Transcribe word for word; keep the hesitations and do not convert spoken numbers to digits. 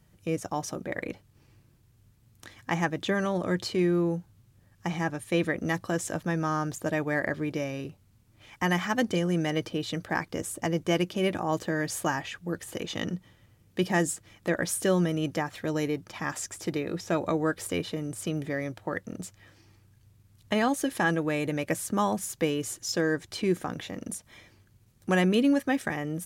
is also buried. I have a journal or two. I have a favorite necklace of my mom's that I wear every day. And I have a daily meditation practice at a dedicated altar slash workstation because there are still many death-related tasks to do, so a workstation seemed very important. I also found a way to make a small space serve two functions. When I'm meeting with my friends,